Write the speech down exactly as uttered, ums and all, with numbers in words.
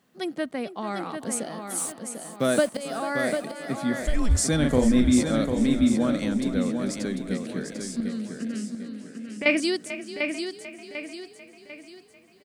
I think that they are opposites, but, but they are. But, but if you're feeling cynical, maybe uh, maybe one antidote is to get curious. Because you, because you, because you, because you.